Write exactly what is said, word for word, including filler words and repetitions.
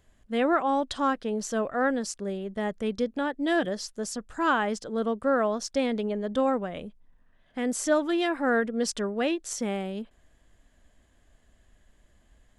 They were all talking so earnestly that they did not notice the surprised little girl standing in the doorway, and Sylvia heard Mister Waite say,